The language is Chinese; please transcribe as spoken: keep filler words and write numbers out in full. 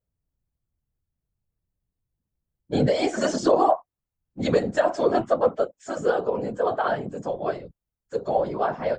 你的意思是说，你们家除了这么的四十二公斤这么大的一只宠物，这狗以外，还有